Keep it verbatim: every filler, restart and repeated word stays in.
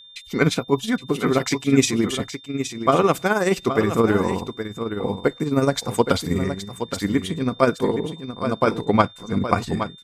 συγκεκριμένες απόψεις για το πώς πρέπει να ξεκινήσει η λήψη. Παρ' όλα αυτά έχει το περιθώριο ο παίκτης να αλλάξει τα φώτα στη λήψη και να πάρει το κομμάτι. Δεν υπάρχει